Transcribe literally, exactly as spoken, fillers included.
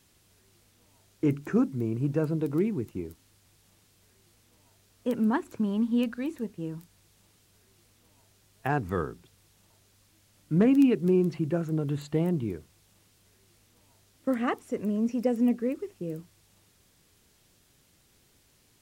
It could mean he doesn't agree with you. It must mean he agrees with you. Adverbs. Maybe it means he doesn't understand you. Perhaps it means he doesn't agree with you.